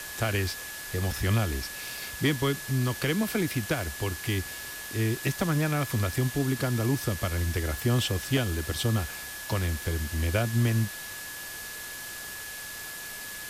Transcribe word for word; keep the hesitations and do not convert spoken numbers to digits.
malestares emocionales. Bien, pues nos queremos felicitar porque eh, esta mañana la Fundación Pública Andaluza para la Integración Social de Personas con Enfermedad Mental